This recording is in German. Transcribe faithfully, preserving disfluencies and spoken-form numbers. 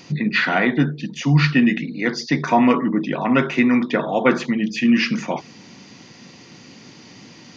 entscheidet die zuständige Ärztekammer über die Anerkennung der arbeitsmedizinischen Fachrichtung.